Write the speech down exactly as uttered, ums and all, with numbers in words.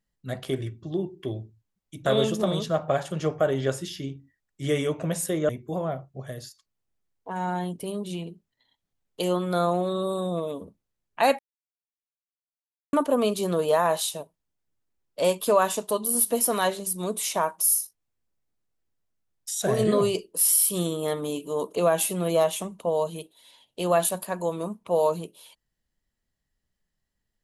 naquele Pluto e tava justamente Uhum. na parte onde eu parei de assistir. E aí eu comecei a ir por lá, o resto. Ah, entendi. Eu não. Aí, o problema pra mim de Inuyasha é que eu acho todos os personagens muito chatos. O Sério? Inui... Sim, amigo. Eu acho o Inuyasha um porre. Eu acho a Kagome um porre.